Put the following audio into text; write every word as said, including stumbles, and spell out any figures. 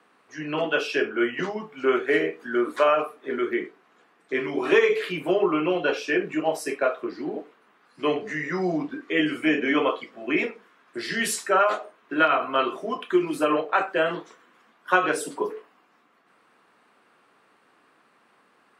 du nom d'Hachem, le Yud, le He, le Vav et le He. Et nous réécrivons le nom d'Hachem durant ces quatre jours, donc du Yud élevé de Yom Kippourim jusqu'à la Malchut que nous allons atteindre Chag HaSukkot.